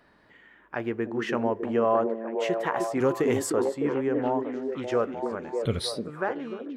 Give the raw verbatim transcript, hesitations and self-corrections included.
اگه به گوش ما بیاد چه تأثیرات احساسی روی ما ایجاد میکنه. درست. ولی